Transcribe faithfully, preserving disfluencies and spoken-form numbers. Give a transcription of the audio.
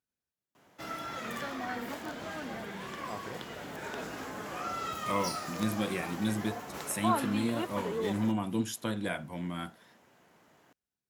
اه بنسبة يعني بنسبة تسعين اه في المية. اه بيفرق لان يعني. هم ما عندهمش ستايل لعب هم